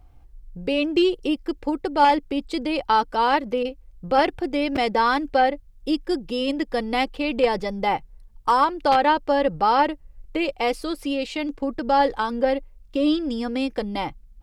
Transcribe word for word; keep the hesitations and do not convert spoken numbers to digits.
बेंडी इक football pitch दे आकार दे बर्फ दे मैदान पर इक गेंद कन्नै खेढेआ जंदा ऐ, आमतौरा पर बाह्‌र ते एसोसिएशन फुटबाल आंह्‌गर केईं नियमें कन्नै।